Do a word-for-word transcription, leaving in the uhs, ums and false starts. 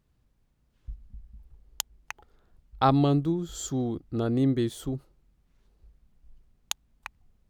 Amandu su nanimbe su